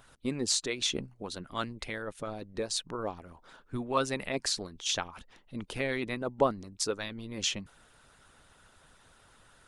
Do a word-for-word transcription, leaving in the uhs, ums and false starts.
In the station was an unterrified desperado who was an excellent shot and carried an abundance of ammunition.